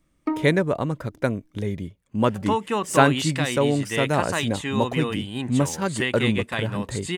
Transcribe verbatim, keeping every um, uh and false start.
ꯈꯦꯟꯅꯕ ꯑꯃꯈꯛꯇꯪ ꯂꯩꯔꯤ ꯃꯗꯨꯗꯤ ꯁꯟꯆꯤꯒꯤ ꯁꯥꯑꯣꯡ ꯁꯥꯗꯥ ꯑꯁꯤꯅ ꯃꯈꯣꯏꯒꯤ ꯃꯁꯥꯒꯤ ꯑꯔꯨꯝꯕ ꯈꯔ ꯍꯟꯊꯩ꯫